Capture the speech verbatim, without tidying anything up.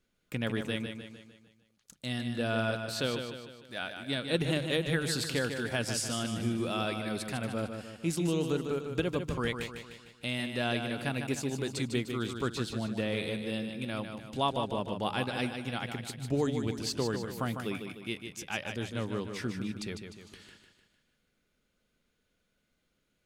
and everything. And uh, so, uh, you know, Ed, Ed Harris's character has a son who, uh, you know, is kind of a, he's a little bit of a, bit of a prick, and, uh, you know, kind of gets a little bit too big for his britches one day, and then, you know, blah, blah, blah, blah, blah. I, I you know, I could bore you with the story, but frankly, it, it's, I, there's no real true need to.